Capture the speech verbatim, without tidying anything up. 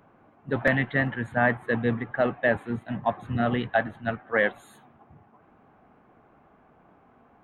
The penitent recites a biblical passage and optionally additional prayers.